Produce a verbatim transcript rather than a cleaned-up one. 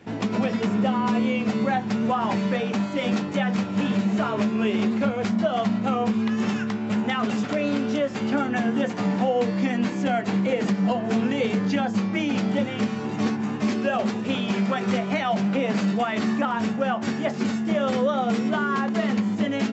With his dying breath while facing death, he solemnly cursed the Pope. Now the strangest turn of this whole concern is only just beginning. Though he went to hell, his wife got well. Yes, she's still alive and sinning.